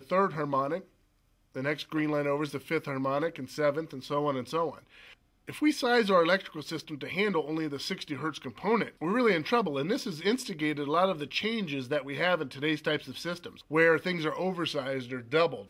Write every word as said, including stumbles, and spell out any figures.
third harmonic. The next green line over is the fifth harmonic and seventh, and so on and so on. If we size our electrical system to handle only the sixty hertz component, we're really in trouble, and this has instigated a lot of the changes that we have in today's types of systems, where things are oversized or doubled.